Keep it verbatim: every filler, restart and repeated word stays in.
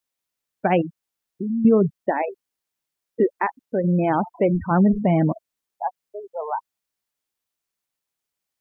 faith in your day to actually now spend time with family. That's the relax.